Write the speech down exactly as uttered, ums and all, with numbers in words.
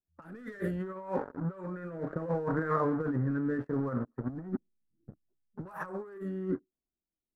aniga iyo dhowr nin oo kala horeeya awdalihina meesha waan tagnay waxa weeye